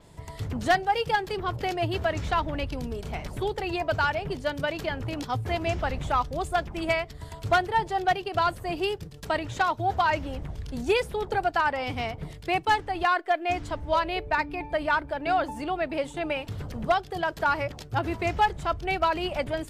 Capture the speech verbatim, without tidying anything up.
जनवरी के अंतिम हफ्ते में ही परीक्षा होने की उम्मीद है। सूत्र ये बता रहे हैं कि जनवरी के अंतिम हफ्ते में परीक्षा हो सकती है। पंद्रह जनवरी के बाद से ही परीक्षा हो पाएगी, ये सूत्र बता रहे हैं। पेपर तैयार करने, छपवाने, पैकेट तैयार करने और जिलों में भेजने में वक्त लगता है। अभी पेपर छपने वाली एजेंसी